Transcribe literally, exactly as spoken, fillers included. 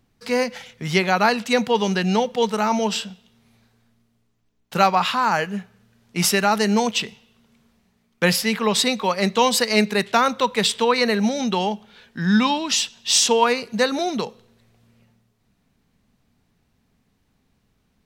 que llegará el tiempo donde no podremos trabajar y será de noche. Versículo cinco. Entonces, entre tanto que estoy en el mundo, luz soy del mundo.